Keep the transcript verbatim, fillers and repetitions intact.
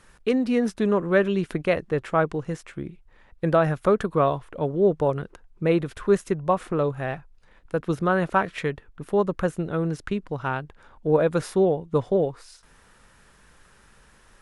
Indians do not readily forget their tribal history, and I have photographed a war bonnet made of twisted buffalo hair that was manufactured before the present owner's people had or ever saw the horse.